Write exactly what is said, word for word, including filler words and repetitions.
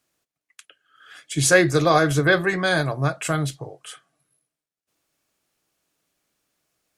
She saved the lives of every man on that transport.